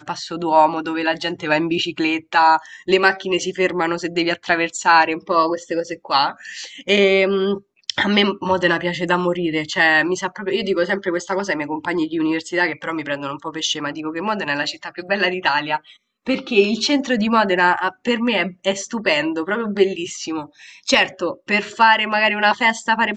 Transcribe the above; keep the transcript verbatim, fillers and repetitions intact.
Passo d'Uomo dove la gente va in bicicletta, le macchine si fermano se devi attraversare, un po' queste cose qua. E, mm, a me Modena piace da morire, cioè mi sa proprio, io dico sempre questa cosa ai miei compagni di università che però mi prendono un po' per scema, dico che Modena è la città più bella d'Italia perché il centro di Modena ah, per me è, è stupendo, proprio bellissimo. Certo, per fare magari una festa, fare